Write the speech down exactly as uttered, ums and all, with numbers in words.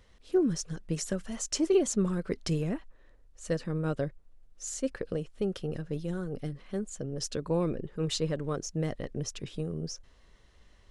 "You must not be so fastidious, Margaret dear," said her mother, secretly thinking of a young and handsome Mister Gorman whom she had once met at Mister Hume's.